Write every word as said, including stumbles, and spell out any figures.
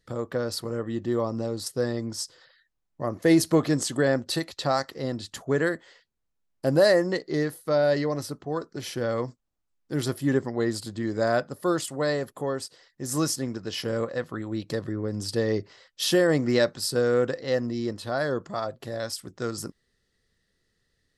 poke us, whatever you do on those things. We're on Facebook, Instagram, TikTok, and Twitter. And then if uh, you want to support the show, there's a few different ways to do that. The first way, of course, is listening to the show every week, every Wednesday, sharing the episode and the entire podcast with those that